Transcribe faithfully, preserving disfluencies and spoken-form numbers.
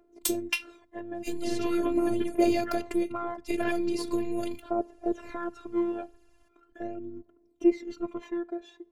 And this is not a circus.